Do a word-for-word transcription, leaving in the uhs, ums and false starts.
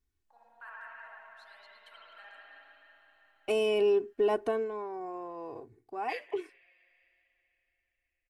El plátano, ¿cuál?